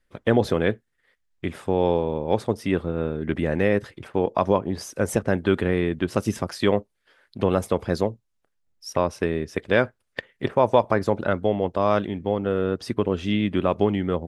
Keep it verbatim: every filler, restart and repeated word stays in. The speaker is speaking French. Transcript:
émotionnel. Il faut ressentir euh, le bien-être. Il faut avoir une- un certain degré de satisfaction dans l'instant présent. Ça, c'est, c'est clair. Il faut avoir, par exemple, un bon mental, une bonne euh, psychologie, de la bonne humeur